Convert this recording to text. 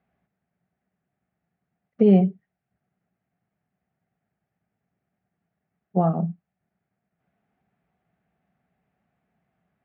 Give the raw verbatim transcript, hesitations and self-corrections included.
Sì. Wow.